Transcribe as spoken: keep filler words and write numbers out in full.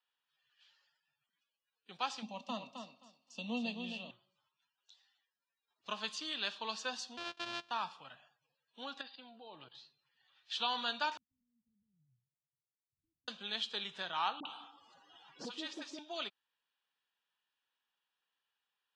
E un pas important, să nu-l neglijăm. Profețiile folosesc multe metafore, multe simboluri. Și la un moment dat se împlinește literal sau ce este simbolic.